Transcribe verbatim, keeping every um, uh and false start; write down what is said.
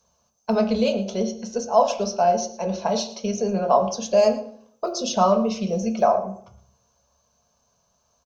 Aber gelegentlich ist es aufschlussreich, eine falsche These in den Raum zu stellen und zu schauen, wie viele sie glauben.